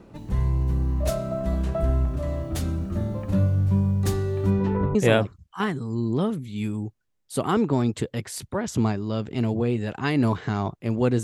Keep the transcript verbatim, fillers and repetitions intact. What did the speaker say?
He's yeah. like, I love you, so I'm going to express my love in a way that I know how. And what is